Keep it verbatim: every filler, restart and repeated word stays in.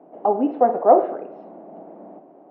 a week's worth of groceries.